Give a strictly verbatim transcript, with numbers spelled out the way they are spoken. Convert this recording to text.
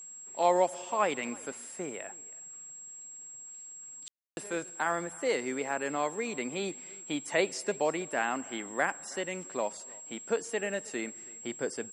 are off hiding for fear. Joseph of Arimathea, who we had in our reading, he, he takes the body down, he wraps it in cloths, he puts it in a tomb, he puts a